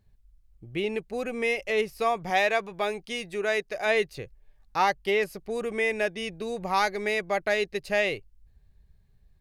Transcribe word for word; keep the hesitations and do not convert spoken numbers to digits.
बिनपुरमे एहिसँ भैरबबंकी जुड़ैत अछि आ केशपुरमे नदी दू भागमे बँटैत छै।